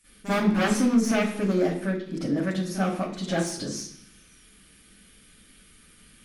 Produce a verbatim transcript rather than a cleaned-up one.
Then, blessing himself for the effort, he delivered himself up to justice.